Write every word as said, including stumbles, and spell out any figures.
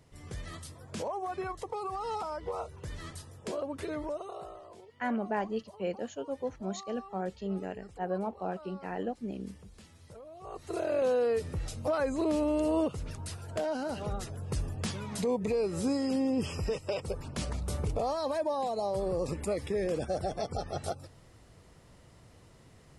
بابا نمی‌تونم بابا. اما بعد یکی پیدا شد و گفت مشکل پارکینگ داره و به ما پارکینگ تعلق نمیده. Do Brasil. Ah, vai embora, ô traqueira.